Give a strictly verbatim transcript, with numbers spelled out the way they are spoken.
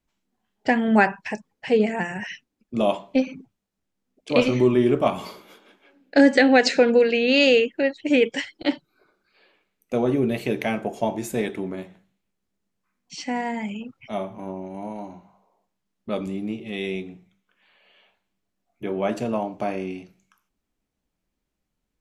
จังหวัดพัทยาเหรอเอ๊ะจังหวัดชเอ๊ะลบุรีหรือเปล่าเออจังหวัดชลบุรีพูดผิดแต่ว่าอยู่ในเขตการปกครองพิเศษถูกไหมใช่อ๋อแบบนี้นี่เองเดี๋ยวไว้จะลองไป